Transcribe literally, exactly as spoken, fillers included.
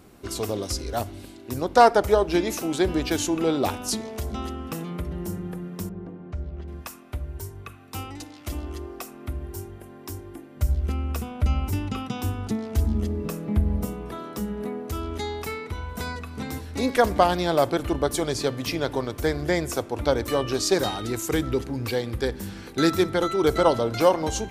dalla sera. In nottata piogge diffuse invece sul Lazio. In Campania la perturbazione si avvicina con tendenza a portare piogge serali e freddo pungente. Le temperature però dal giorno successivo